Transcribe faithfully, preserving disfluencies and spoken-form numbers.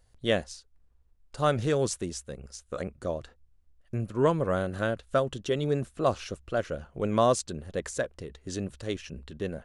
Yes, time heals these things, thank God. And Romoran had felt a genuine flush of pleasure when Marsden had accepted his invitation to dinner.